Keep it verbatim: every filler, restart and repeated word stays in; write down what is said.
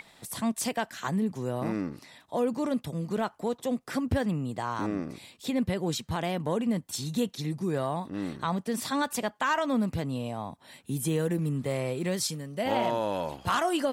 상체가 가늘고요. 음. 얼굴은 동그랗고 좀 큰 편입니다. 음. 키는 백오십팔 에 머리는 되게 길고요. 음. 아무튼 상하체가 따로 노는 편이에요. 이제 여름인데 이러시는데 어. 바로 이거